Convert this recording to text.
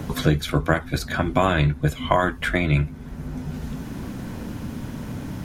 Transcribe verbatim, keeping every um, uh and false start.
Flakes for breakfast combined with hard training.